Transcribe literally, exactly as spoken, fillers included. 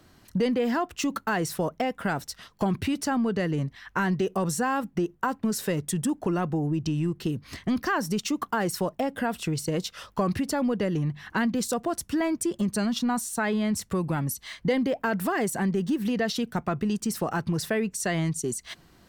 Dem dey help chook eyes for aircraft, computer modelling, and dey observe the atmosphere to do collabo with the U K. N C A S dey chook eyes for aircraft research, computer modelling, and dey support plenty international science programs. Dem dey advise and dey give leadership capabilities for atmospheric sciences.